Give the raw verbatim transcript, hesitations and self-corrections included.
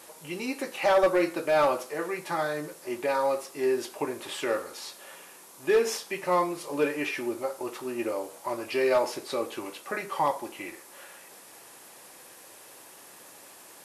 You need to calibrate the balance every time a balance is put into service. This becomes a little issue with Mettler-Toledo on the J L six oh two. It's pretty complicated.